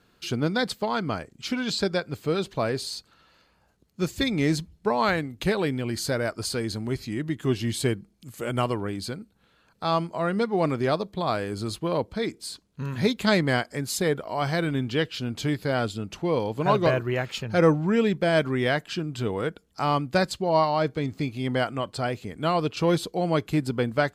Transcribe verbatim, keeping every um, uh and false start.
then that's fine, mate. You should have just said that in the first place. The thing is, Brian Kelly nearly sat out the season with you because you said for another reason. Um, I remember one of the other players as well, Pete's. Mm. He came out and said, I had an injection in two thousand twelve. And had I got, a bad reaction. Had a really bad reaction to it. Um, that's why I've been thinking about not taking it. No other choice. All my kids have been vaccinated.